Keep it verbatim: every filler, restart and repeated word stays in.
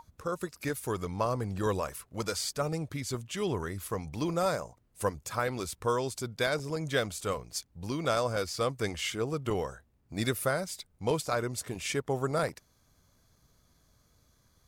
Perfect gift for the mom in your life with a stunning piece of jewelry from Blue Nile. From timeless pearls to dazzling gemstones, Blue Nile has something she'll adore. Need it fast? Most items can ship overnight.